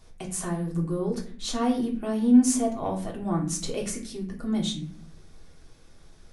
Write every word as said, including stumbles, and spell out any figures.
At sight of the gold, Shah Ibrahim set off at once to execute the commission.